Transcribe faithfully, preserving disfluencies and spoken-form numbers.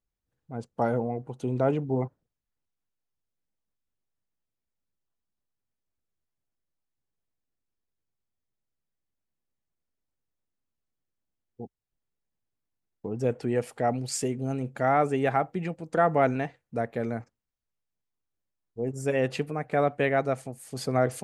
Mas, pá, é uma oportunidade boa. Pois é, tu ia ficar mocegando em casa e ia rapidinho pro trabalho, né? Daquela. Pois é, tipo naquela pegada fu- funcionário